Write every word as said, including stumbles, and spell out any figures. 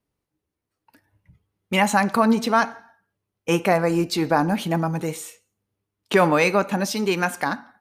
皆さん、こんにちは。英会話 YouTuber のひなママです。今日も英語を楽しんでいますか？